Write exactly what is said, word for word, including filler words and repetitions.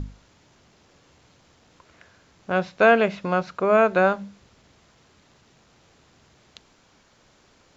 остались москва да